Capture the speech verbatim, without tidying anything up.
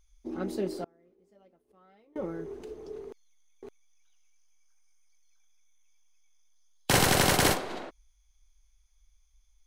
I'm so sorry. Is it like a fine or?